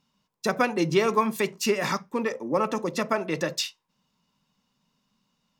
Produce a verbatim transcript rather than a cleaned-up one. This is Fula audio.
capanɗe jeegom fecce e hakkunde wonata ko capanɗe tati.